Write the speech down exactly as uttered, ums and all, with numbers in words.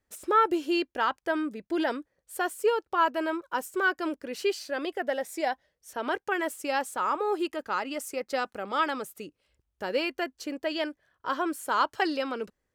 अस्माभिः प्राप्तं विपुलं सस्योत्पादनम् अस्माकं कृषिश्रमिकदलस्य समर्पणस्य सामूहिककार्यस्य च प्रमाणम् अस्ति। तदेतत् चिन्तयन् अहं साफल्यम् अनुभवामि।